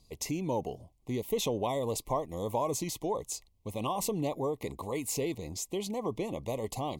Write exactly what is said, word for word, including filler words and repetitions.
T-Mobile, the official wireless partner of Odyssey Sports. With an awesome network and great savings, there's never been a better time